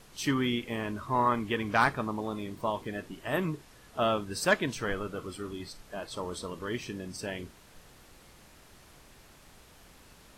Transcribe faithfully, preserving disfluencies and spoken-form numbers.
Chewie and Han getting back on the Millennium Falcon at the end of the second trailer that was released at Star Wars Celebration and saying,